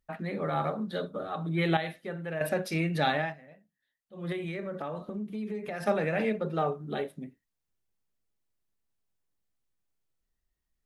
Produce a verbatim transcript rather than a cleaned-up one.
नहीं उड़ा रहा हूँ। जब अब ये लाइफ के अंदर ऐसा चेंज आया है, तो मुझे ये बताओ तुम कि फिर कैसा लग रहा है ये बदलाव लाइफ में।